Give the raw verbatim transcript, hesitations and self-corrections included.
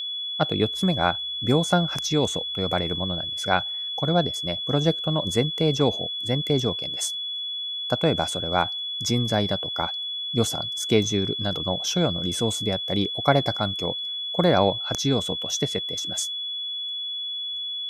あとよっつめが秒算はち要素と呼ばれるものなんですが、これはですね、プロジェクトの前提情報、前提条件です。例えばそれは人材だとか予算、スケジュールなどの所要のリソースであったり、置かれた環境、これらをはち要素として設定します。